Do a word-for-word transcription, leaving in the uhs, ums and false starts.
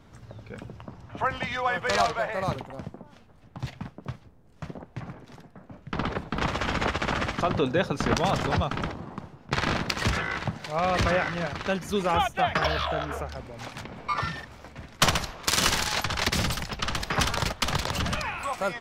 Okay. Friendly U A V overhead. دخلتوا لداخل سيبات وما اه طيحني قتلت زوز على السطح قتلني صاحب